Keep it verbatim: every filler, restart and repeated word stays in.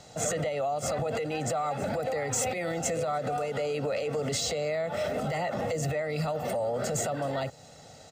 Today also what their needs are, what their experiences are, the way they were able to share, that is very helpful to someone like